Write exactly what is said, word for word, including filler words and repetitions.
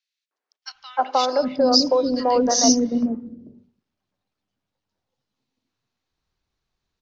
A pound of sugar costs more than eggs.